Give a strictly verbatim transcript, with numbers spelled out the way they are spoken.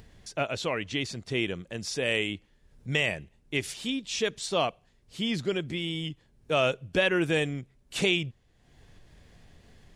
uh, sorry, Jason Tatum and say, man, if he chips up, he's going to be uh, better than K D.